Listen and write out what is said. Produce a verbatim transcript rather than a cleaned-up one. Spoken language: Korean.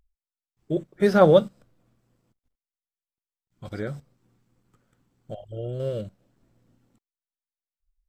오, 회사원? 아, 그래요? 어,